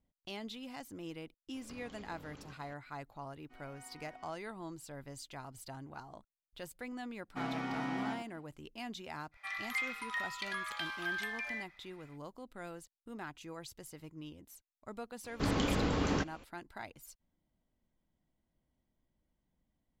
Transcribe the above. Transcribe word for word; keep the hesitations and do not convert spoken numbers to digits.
Angie has made it easier than ever to hire high-quality pros to get all your home service jobs done well. Just bring them your project online or with the Angie app, answer a few questions, and Angie will connect you with local pros who match your specific needs. Or book a service instantly at an upfront price.